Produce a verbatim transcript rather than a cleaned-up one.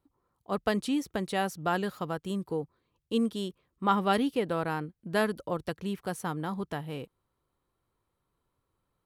اور پنچیس پنچاس بالغ خواتین کو ان کی ماہواری کے دوران درد اور تکلیف کا سامنا ہوتا ہے ۔